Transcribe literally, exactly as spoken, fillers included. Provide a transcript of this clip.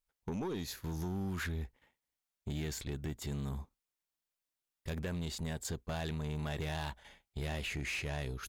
умоюсь в луже, если дотяну. Когда мне снятся пальмы и моря, я ощущаю, что